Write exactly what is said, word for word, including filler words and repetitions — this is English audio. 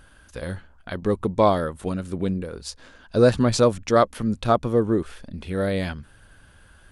There, I broke a bar of one of the windows. I let myself drop from the top of a roof, and here I am.